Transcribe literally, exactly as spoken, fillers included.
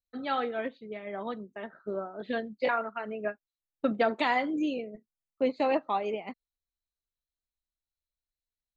尿一段时间，然后你再喝，说这样的话那个会比较干净，会稍微好一点。